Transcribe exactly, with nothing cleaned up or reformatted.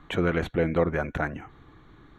del esplendor de antaño.